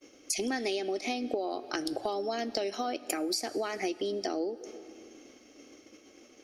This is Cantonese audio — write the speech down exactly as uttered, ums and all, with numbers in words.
請問你有冇聽過銀礦灣對開九室灣喺邊度？